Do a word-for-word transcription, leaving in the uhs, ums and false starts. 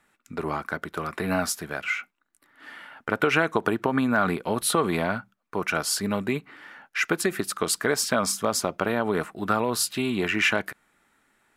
druhá kapitola, trinásty verš. Pretože ako pripomínali otcovia počas synody, špecifickosť kresťanstva sa prejavuje v udalosti Ježiša.